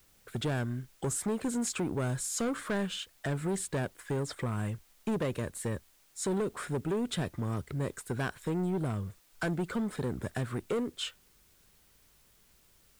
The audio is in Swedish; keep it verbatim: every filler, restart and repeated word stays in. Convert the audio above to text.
The gem, or sneakers and streetwear so fresh every step feels fly. eBay gets it. So look for the blue check mark next to that thing you love and be confident that every inch